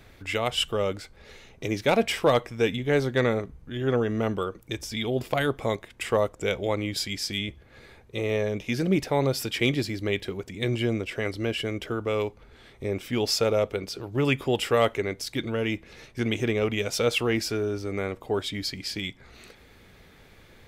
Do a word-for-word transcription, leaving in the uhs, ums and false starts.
Josh Scruggs, and he's got a truck that you guys are gonna you're gonna remember. It's the old Firepunk truck that won U C C, and he's gonna be telling us the changes he's made to it with the engine, the transmission, turbo, and fuel setup. And it's a really cool truck, and it's getting ready. He's gonna be hitting O D S S races, and then of course U C C.